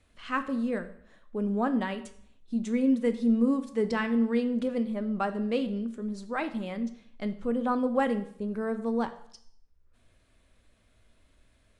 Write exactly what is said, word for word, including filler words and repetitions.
half a year, when one night he dreamed that he moved the diamond ring given him by the maiden from his right hand and put it on the wedding finger of the left.